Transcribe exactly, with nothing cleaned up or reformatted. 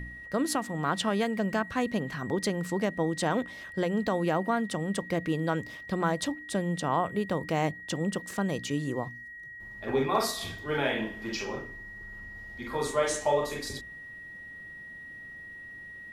咁索蓬馬塞因更加批評譚寶政府嘅部長領導有關種族嘅辯論，同埋促進咗呢度嘅種族分離主義。And we must remain vigilant because race politics